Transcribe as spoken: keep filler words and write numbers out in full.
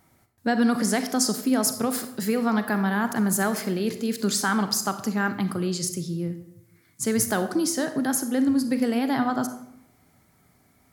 We hebben nog gezegd dat Sophie als prof veel van een kameraad en mezelf geleerd heeft door samen op stap te gaan en colleges te geven. Zij wist dat ook niet, hè, hoe dat ze blinden moest begeleiden en wat dat...